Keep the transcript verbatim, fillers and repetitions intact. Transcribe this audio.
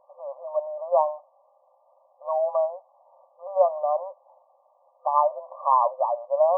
เหนื่อยเพียงวันนี้หรือยังรู้ไหมเรื่องนั้นกลายเป็นข่าวใหญ่ไปแล้ว